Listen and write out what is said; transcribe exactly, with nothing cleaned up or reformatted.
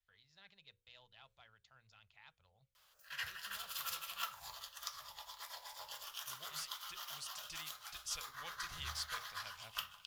He's not going to get bailed out by returns on capital. He paid too much. He paid too much. Well, what was, did, was, did he? Did, so, what did he expect to have happen?